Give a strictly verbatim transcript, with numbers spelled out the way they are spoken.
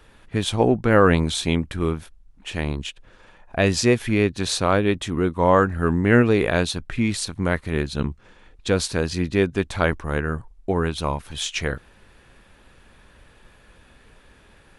His whole bearing seemed to have changed, as if he had decided to regard her merely as a piece of mechanism, just as he did the typewriter or his office chair.